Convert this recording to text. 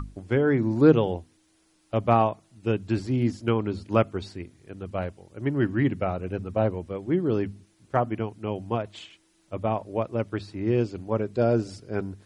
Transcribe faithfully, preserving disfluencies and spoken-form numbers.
very little about the disease known as leprosy in the Bible. I mean, we read about it in the Bible, but we really probably don't know much about what leprosy is and what it does. And